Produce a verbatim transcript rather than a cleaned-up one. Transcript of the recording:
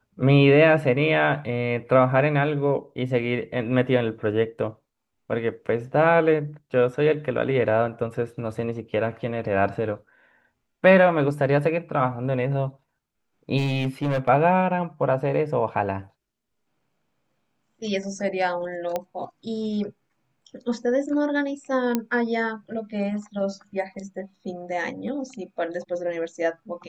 Mi idea sería eh, trabajar en algo y seguir en- metido en el proyecto. Porque pues dale, yo soy el que lo ha liderado, entonces no sé ni siquiera a quién heredárselo. Pero me gustaría seguir trabajando en eso. Y si me pagaran por hacer eso, ojalá. Sí, eso sería un lujo. ¿Y ustedes no organizan allá lo que es los viajes de fin de año? Sí, por después de la universidad, como